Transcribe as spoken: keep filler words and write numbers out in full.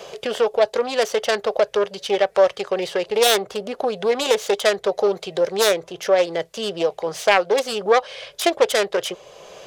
chiuso quattromilaseicentoquattordici rapporti con i suoi clienti, di cui duemilaseicento conti dormienti, cioè inattivi o con saldo esiguo, cinquecentocinquanta